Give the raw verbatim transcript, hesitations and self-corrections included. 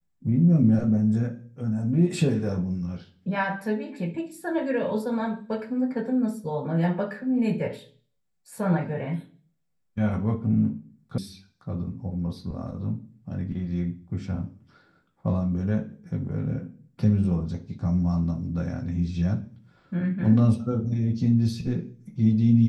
Bilmiyorum ya, bence önemli şeyler bunlar. Ya tabii ki. Peki sana göre o zaman bakımlı kadın nasıl olmalı? Yani bakım nedir sana göre? Ya bakın, kız kadın olması lazım. Hani giydiği kuşan falan böyle e, böyle temiz olacak, yıkanma anlamında, yani hijyen. Hı hı. Ondan sonra e, ikincisi, giydiğini